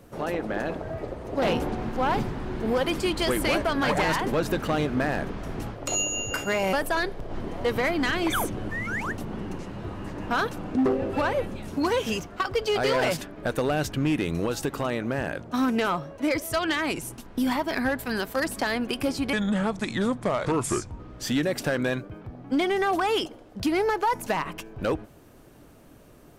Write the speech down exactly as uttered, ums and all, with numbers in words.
Client mad? Wait, what? What did you just Wait, say what? about my I dad? Asked, was the client mad? Chris. What's on? They're very nice. Huh? What? Wait, how could you do I asked, it? At the last meeting, was the client mad? Oh no, they're so nice. You haven't heard from the first time because you didn't, didn't have the earbuds. Perfect. See you next time then. No, no, no, wait. Give me my buds back. Nope.